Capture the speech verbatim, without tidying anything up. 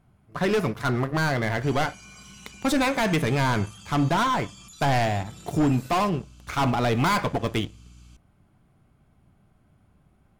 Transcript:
ให้เรื่องสำคัญมากๆนะฮะคือว่าเพราะฉะนั้นการเปลี่ยนสายงานทำได้แต่คุณต้องทำอะไรมากกว่าปกติ